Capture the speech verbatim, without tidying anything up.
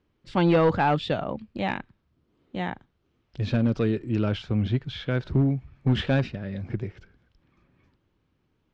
van yoga of zo. Ja, ja. Je zei net al, je, je luistert veel muziek als je schrijft. Hoe, hoe schrijf jij een gedicht?